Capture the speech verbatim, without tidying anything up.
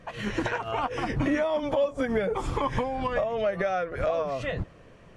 Yo, I'm posting this. Oh my, oh my god. Oh, oh shit.